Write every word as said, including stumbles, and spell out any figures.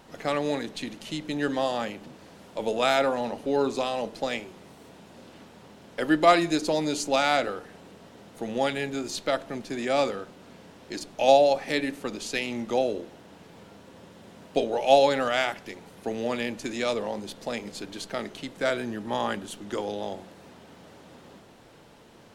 I kind of wanted you to keep in your mind of a ladder on a horizontal plane. Everybody that's on this ladder, from one end of the spectrum to the other, is all headed for the same goal. But we're all interacting from one end to the other on this plane. So just kind of keep that in your mind as we go along.